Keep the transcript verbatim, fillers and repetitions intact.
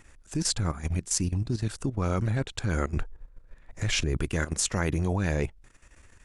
This time it seemed as if the worm had turned. Eshley began striding away.